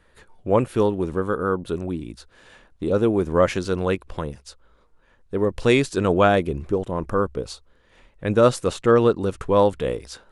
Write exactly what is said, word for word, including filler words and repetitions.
one filled with river herbs and weeds, the other with rushes and lake plants. They were placed in a wagon built on purpose, and thus the sterlet lived twelve days.